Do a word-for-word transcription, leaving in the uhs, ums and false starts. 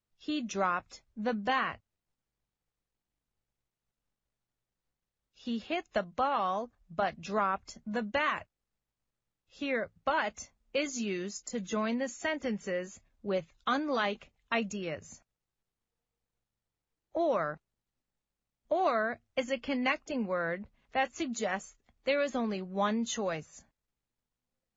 He dropped the bat. He hit the ball but dropped the bat. Here, but is used to join the sentences with unlike ideas. Or. Or is a connecting word that suggests there is only one choice.